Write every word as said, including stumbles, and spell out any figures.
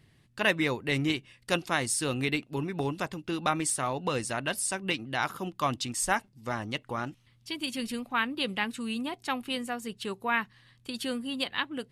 Các đại biểu đề nghị cần phải sửa Nghị định bốn mươi tư và Thông tư ba mươi sáu bởi giá đất xác định đã không còn chính xác và nhất quán. Trên thị trường chứng khoán, điểm đáng chú ý nhất trong phiên giao dịch chiều qua, thị trường ghi nhận áp lực